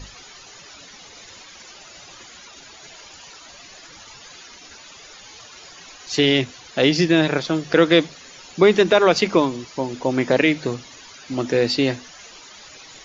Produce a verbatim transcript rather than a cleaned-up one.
Sí, ahí sí tienes razón. Creo que voy a intentarlo así con, con, con mi carrito, como te decía.